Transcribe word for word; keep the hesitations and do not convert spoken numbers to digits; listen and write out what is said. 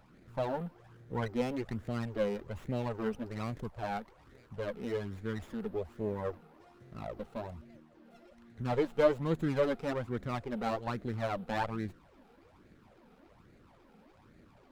phone, or again, you can find a, a smaller version of the OncoPack that is very suitable for uh, the phone. Now this does, most of these other cameras we're talking about likely have batteries